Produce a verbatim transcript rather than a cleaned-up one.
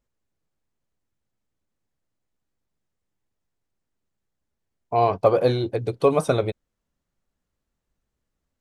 اه طب ال- الدكتور مثلا لما